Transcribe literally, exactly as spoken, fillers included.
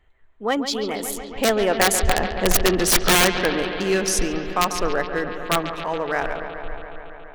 One genus, Palaeobespa, has been described from the Eocene fossil record from Colorado.